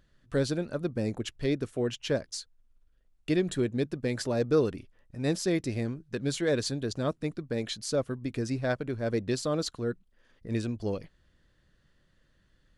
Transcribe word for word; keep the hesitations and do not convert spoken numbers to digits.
president of the bank which paid the forged checks. Get him to admit the bank's liability, and then say to him that Mister Edison does not think the bank should suffer because he happened to have a dishonest clerk in his employ.